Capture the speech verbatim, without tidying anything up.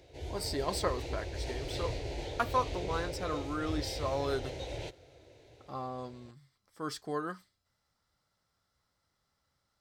Let's see, I'll start with Packers game. So, I thought the Lions had a really solid um, first quarter.